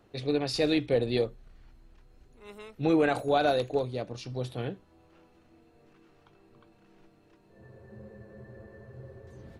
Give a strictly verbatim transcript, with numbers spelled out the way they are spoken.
Arriesgó demasiado y perdió. Uh-huh. Muy buena jugada de Kwogya, por supuesto, ¿eh?